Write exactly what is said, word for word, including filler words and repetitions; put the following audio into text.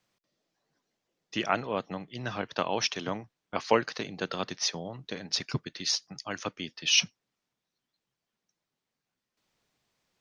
Die Anordnung innerhalb der Ausstellung erfolgte in der Tradition der Enzyklopädisten alphabetisch.